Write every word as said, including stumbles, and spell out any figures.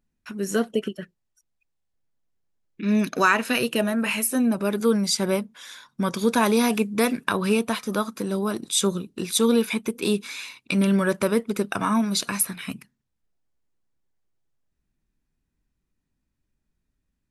بالظبط كده. مم، وعارفة ايه كمان، بحس ان برضو ان الشباب مضغوط عليها جدا، او هي تحت ضغط اللي هو الشغل الشغل في حتة ايه، ان المرتبات بتبقى معاهم مش احسن حاجة.